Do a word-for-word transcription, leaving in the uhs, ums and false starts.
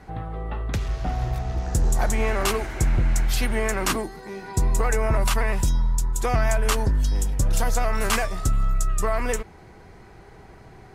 I be in a loop, she be in a group. Brody with her friends, throwing alley-oop. Try something to nothing, bro, I'm living.